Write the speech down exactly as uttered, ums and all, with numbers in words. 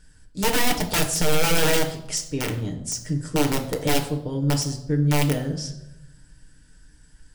United gets a lake experience, concluded the affable Missus Bermudez.